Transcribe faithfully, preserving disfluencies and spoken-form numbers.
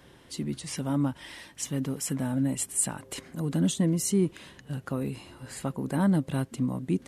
Znači, bit ću sa vama sve do sedamnaest sati. U današnjoj emisiji, kao i svakog dana, pratimo bitne